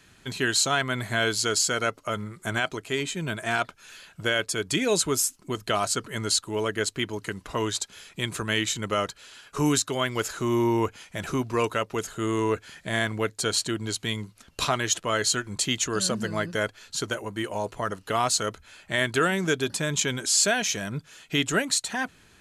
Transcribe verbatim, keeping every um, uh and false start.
And here Simon has uh, set up an, an application, an app that uh, deals with, with gossip in the school. I guess people can post information about who's going with who and who broke up with who and what uh, student is being punished by a certain teacher or mm-hmm. something like that. So that would be all part of gossip. And during the detention session, he drinks tap